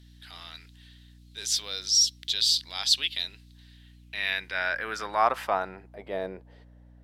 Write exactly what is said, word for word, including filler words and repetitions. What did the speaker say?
Con. This was just last weekend, and uh, it was a lot of fun. Again,